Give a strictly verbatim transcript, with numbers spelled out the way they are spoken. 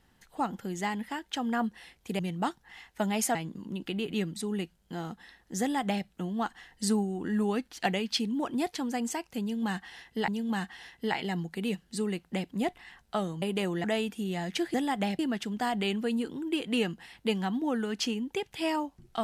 khoảng thời gian khác trong năm thì đẹp miền Bắc, và ngay sau này những cái địa điểm du lịch uh, rất là đẹp, đúng không ạ? Dù lúa ở đây chín muộn nhất trong danh sách, thế nhưng mà lại nhưng mà lại là một cái điểm du lịch đẹp nhất. Ở đây đều là đây thì uh, trước rất là đẹp khi mà chúng ta đến với những địa điểm để ngắm mùa lúa chín tiếp theo ở